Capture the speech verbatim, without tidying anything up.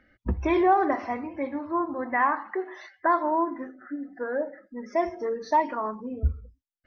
Dès lors, la famille des nouveaux monarques, parents de Prupe, ne cesse de s'agrandir.